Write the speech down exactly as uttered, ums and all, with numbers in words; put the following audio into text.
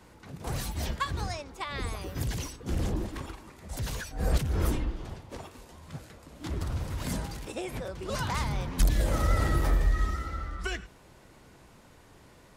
Hobbling time! This'll be fun!